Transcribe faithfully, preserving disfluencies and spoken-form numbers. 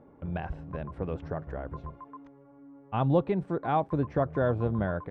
meth then for those truck drivers. I'm looking for out for the truck drivers of America.